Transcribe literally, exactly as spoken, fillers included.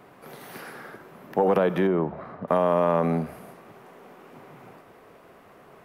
What would I do? Um,